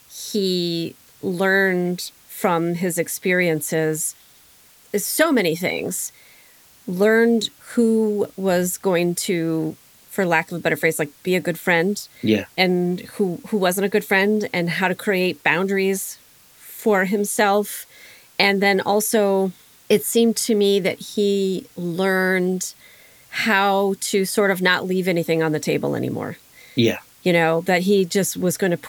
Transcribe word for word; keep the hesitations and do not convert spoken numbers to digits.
he learned from his experiences so many things. Learned who was going to, for lack of a better phrase, like be a good friend. Yeah. And who, who wasn't a good friend, and how to create boundaries for himself. And then also, it seemed to me that he learned how to sort of not leave anything on the table anymore. Yeah. You know, that he just was going to